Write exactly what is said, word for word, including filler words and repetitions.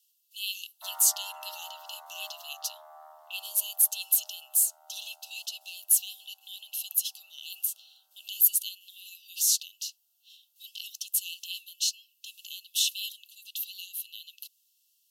Jetzt steigen gerade wieder beide weiter. Einerseits die Inzidenz, die liegt heute bei zweihundertneunundvierzig Komma eins und das ist ein neuer Höchststand. Und auch die Zahl der Menschen, die mit einem schweren Covid-Verlauf in einem